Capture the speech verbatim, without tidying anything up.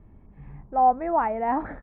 รอไม่ไหวแล้ว